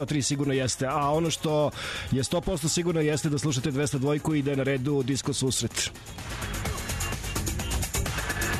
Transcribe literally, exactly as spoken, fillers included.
tri sigurno jeste, a ono što je sto posto sigurno jeste da slušate dvesta dva i da je na redu Disko susret.